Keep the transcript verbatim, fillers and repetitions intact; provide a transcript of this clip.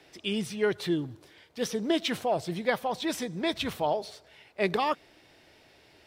It's easier to just admit your faults. If you got faults, just admit your faults, and God